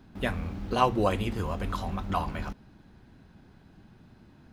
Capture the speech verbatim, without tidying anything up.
อย่างเหล้าบวยนี่ถือว่าเป็นของหมักดองไหมครับ